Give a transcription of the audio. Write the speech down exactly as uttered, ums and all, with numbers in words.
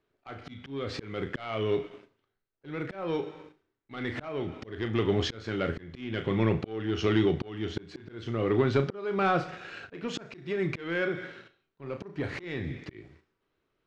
actitud hacia el mercado. El mercado manejado, por ejemplo, como se hace en la Argentina, con monopolios, oligopolios, etcétera, es una vergüenza. Pero además hay cosas que tienen que ver con la propia gente.